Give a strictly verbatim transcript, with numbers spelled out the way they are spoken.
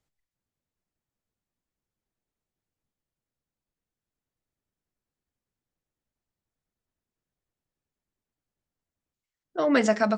Não, mas acaba